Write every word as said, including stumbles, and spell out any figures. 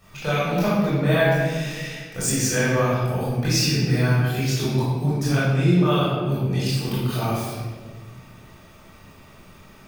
starten und habe gemerkt, dass ich selber auch ein bisschen mehr Richtung Unternehmer und nicht Fotograf